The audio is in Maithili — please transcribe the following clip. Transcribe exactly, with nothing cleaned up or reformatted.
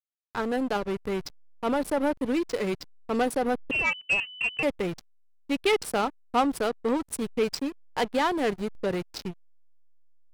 आनंद आबैत अछि। हमर सभक रुचि अछि, हमर सभक क्रिकेट अछि। क्रिकेटसँ हमसभ बहुत सीखैत छी आ ज्ञान अर्जित करैत छी।